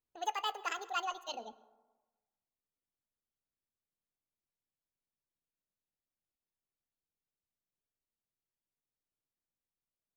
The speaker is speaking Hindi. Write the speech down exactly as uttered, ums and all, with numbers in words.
तो मुझे पता है तुम कहानी पुरानी वाली छेड़ दोगे।